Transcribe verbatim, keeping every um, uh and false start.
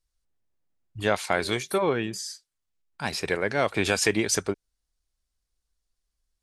Já faz os dois. Ah, seria legal, porque já seria. Você